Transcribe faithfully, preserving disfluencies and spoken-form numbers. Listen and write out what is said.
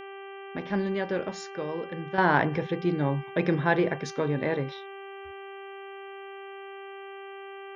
Mae canlyniad o'r ysgol yn dda yn gyffredinol o'i gymharu ag ysgolion eraill.